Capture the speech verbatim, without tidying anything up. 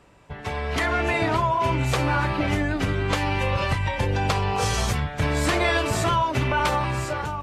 Carry me home just like you.